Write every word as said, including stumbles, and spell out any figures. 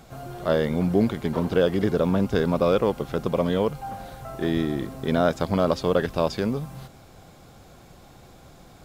En un búnker que encontré aquí, literalmente matadero, perfecto para mi obra. Y, y nada, esta es una de las obras que estaba haciendo.